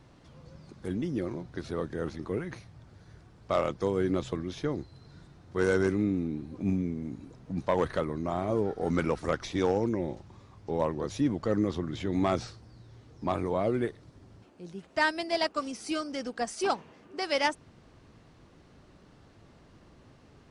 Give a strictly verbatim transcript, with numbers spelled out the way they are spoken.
el niño, ¿no?, que se va a quedar sin colegio. Para todo hay una solución. Puede haber un, un, un pago escalonado, o me lo fracciono, o algo así, buscar una solución más, más loable. El dictamen de la Comisión de Educación deberá